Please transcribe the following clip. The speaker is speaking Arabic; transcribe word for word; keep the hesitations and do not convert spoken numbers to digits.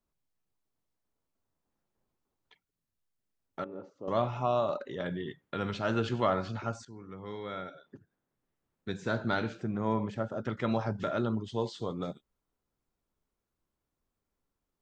انا الصراحه يعني انا مش عايز اشوفه علشان حاسه اللي هو من ساعه ما عرفت ان هو مش عارف قتل كام واحد بقلم رصاص ولا